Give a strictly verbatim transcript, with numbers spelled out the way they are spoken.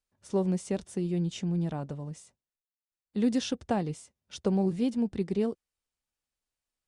словно сердце ее ничему не радовалось. Люди шептались, что, мол, ведьму пригрел